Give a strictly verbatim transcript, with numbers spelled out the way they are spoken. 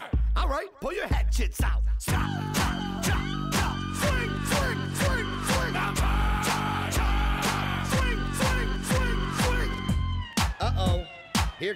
All right, pull your hatchets out. Chop, chop, chop, chop. Swing, swing, swing, swing. Chop, chop, swing, swing, swing, swing. Uh-oh. Here